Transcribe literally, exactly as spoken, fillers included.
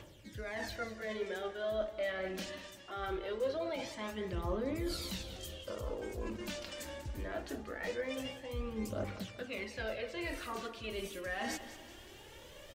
dress from Brandy Melville, and um, it was only seven dollars, so not to brag or anything, but okay, so it's like a complicated dress.